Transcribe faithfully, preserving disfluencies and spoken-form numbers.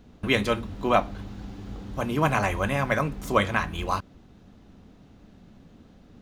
เหวี่ยงจนกูแบบวันนี้วันอะไรวะเนี่ยทำไมต้องซวยขนาดนี้วะ